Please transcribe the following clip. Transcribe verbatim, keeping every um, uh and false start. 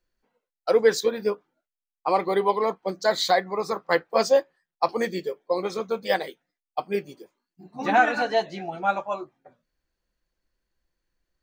আৰু বেছ কৰি দিয়ক আমাৰ গৰীবসকলৰ পঞ্চাছ ষাঠি বছৰ প্ৰাপ্য আছে আপুনি দি দিয়ক কংগ্ৰেছতো দিয়া নাই আপুনি দি দিয়ক